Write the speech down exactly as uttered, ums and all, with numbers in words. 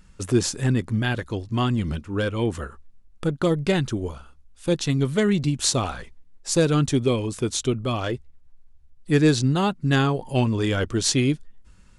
this enigmatical monument read over. But Gargantua, fetching a very deep sigh, said unto those that stood by, It is not now only, I perceive,